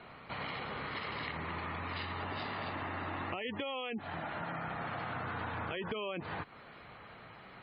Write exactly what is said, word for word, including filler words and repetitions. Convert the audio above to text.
How you doing? How you doing?